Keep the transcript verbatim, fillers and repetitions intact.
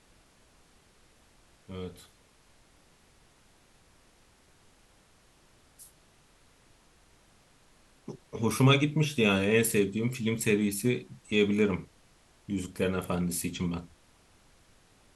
Evet. Hoşuma gitmişti yani. En sevdiğim film serisi diyebilirim. Yüzüklerin Efendisi için ben.